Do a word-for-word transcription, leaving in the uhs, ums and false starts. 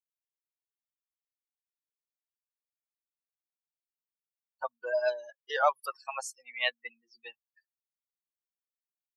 طب آه، ايه افضل خمس انميات بالنسبه لك؟